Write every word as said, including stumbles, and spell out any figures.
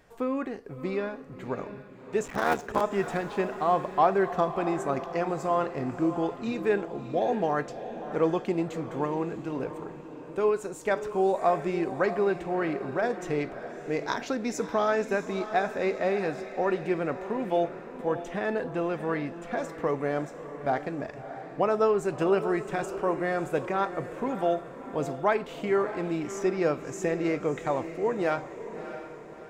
Food via drone. This has caught the attention of other companies like Amazon and Google, even Walmart, that are looking into drone delivery. Those skeptical of the regulatory red tape may actually be surprised that the F A A has already given approval for ten delivery test programs back in May. One of those delivery test programs that got approval was right here in the city of San Diego, California.